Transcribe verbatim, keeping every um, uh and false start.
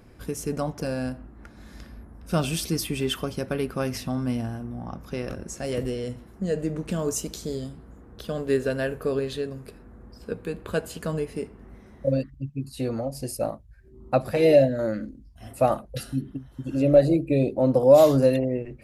précédentes. Euh... Enfin, juste les sujets, je crois qu'il n'y a pas les corrections, mais euh, bon, après, euh, ça, il y a des, il y a des bouquins aussi qui, qui ont des annales corrigées, donc ça peut être pratique en effet. Oui, effectivement, c'est ça. Après, euh, enfin, j'imagine qu'en droit, vous allez